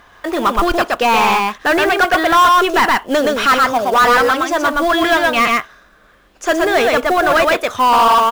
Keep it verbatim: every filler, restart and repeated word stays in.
ฉันถึงมาพูดกับแกแล้วนี่มันก็เป็นรอบที่แบบหนึ่งพันของวันแล้วมั้งที่ฉันมาพูดเรื่องเนี้ยฉันเหนื่อยจะพูดเอาไว้เจ็บคอ